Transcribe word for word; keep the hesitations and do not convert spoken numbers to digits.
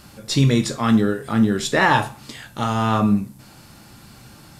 teammates on your on your staff, um,